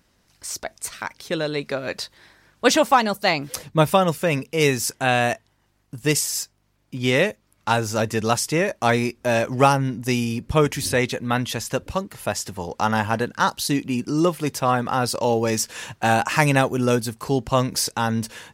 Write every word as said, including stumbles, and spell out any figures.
spectacularly good. What's your final thing? My final thing is uh, this year, as I did last year, I uh, ran the poetry stage at Manchester Punk Festival, and I had an absolutely lovely time, as always, uh, hanging out with loads of cool punks and